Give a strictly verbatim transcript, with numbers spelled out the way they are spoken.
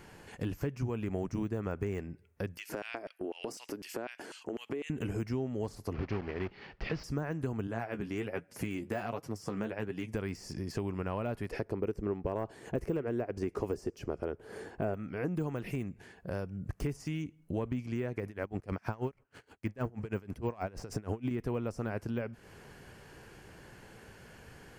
الفجوة اللي موجودة ما بين الدفاع ووسط الدفاع وما بين الهجوم ووسط الهجوم. يعني تحس ما عندهم اللاعب اللي يلعب في دائرة نص الملعب اللي يقدر يسوي المناولات ويتحكم برتم المباراة. أتكلم عن لاعب زي كوفاسيتش مثلا. عندهم الحين كيسي وبيغليا قاعد يلعبون كمحاور، قدامهم بنافنتورا على أساس أنه اللي يتولى صناعة اللعب.